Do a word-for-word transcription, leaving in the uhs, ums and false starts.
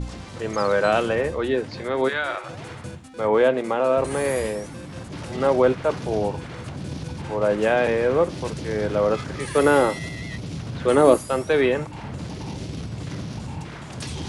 Primaveral, eh. Oye, sí me voy a me voy a animar a darme una vuelta por por allá, Edward, porque la verdad es que sí suena suena bastante bien.